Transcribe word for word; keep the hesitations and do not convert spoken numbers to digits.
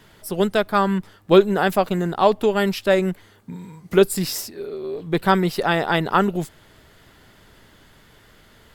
so runterkamen, wollten einfach in ein Auto reinsteigen. Plötzlich äh, bekam ich ein, einen Anruf.